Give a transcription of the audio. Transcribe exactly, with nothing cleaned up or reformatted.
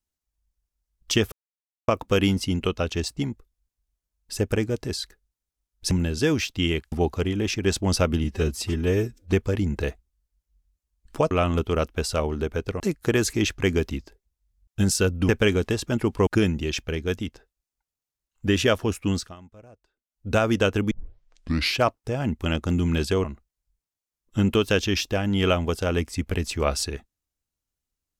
Ce fac părinții în tot acest timp? Se pregătesc. Dumnezeu știe provocările și responsabilitățile de părinte. Poate l-a înlăturat pe Saul de pe tron. Te crezi că ești pregătit. Însă te pregătesc pentru pro când ești pregătit. Deși a fost uns ca împărat, David a trebuit șapte ani până când Dumnezeu. În toți acești ani el a învățat lecții prețioase.